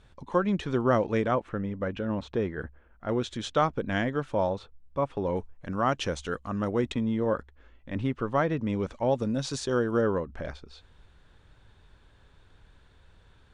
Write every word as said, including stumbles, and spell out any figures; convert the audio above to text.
According to the route laid out for me by General Stager, I was to stop at Niagara Falls, Buffalo, and Rochester on my way to New York, and he provided me with all the necessary railroad passes.